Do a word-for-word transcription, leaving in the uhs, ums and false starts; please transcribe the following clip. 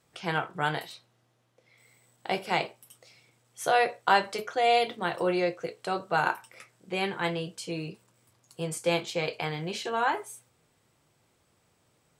cannot run it. Okay, so I've declared my audio clip dog bark. Then I need to instantiate and initialize.